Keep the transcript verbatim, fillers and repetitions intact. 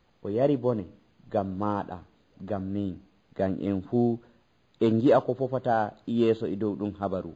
o yari bone gam maɗa gam min gam en fuu en gi'a ko fofata yeeso e dow ɗum habaru